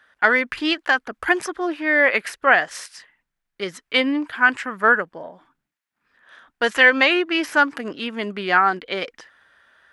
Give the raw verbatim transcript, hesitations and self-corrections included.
I repeat that the principle here expressed is incontrovertible, but there may be something even beyond it.